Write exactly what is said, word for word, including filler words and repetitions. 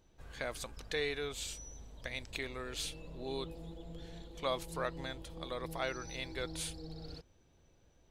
Have some potatoes, painkillers, wood, cloth fragment, a lot of iron ingots.